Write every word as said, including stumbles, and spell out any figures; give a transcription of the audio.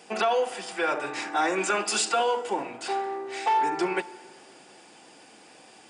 Drauf, ich werde einsam zu Staub und wenn du mich